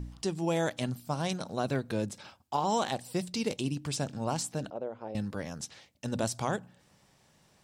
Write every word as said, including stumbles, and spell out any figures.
activewear, and fine leather goods, all at fifty to eighty percent less than other high-end brands. And the best part?